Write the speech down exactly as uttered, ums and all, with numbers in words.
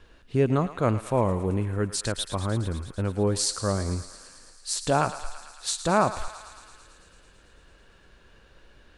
He had not gone far when he heard steps behind him and a voice crying, "Stop! Stop!"